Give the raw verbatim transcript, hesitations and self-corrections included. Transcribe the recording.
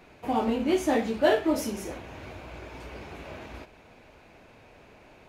performing this surgical procedure.